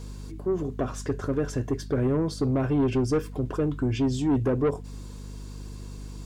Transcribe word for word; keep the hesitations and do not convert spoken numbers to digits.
découvre parce qu'à travers cette expérience, Marie et Joseph comprennent que Jésus est d'abord